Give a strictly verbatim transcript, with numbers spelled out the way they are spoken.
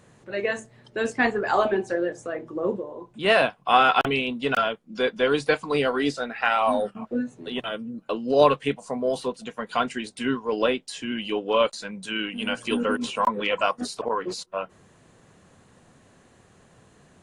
But I guess those kinds of elements are just like global. Yeah, uh, I mean, you know, th there is definitely a reason how, you know, a lot of people from all sorts of different countries do relate to your works and do, you know, feel very strongly about the stories. So.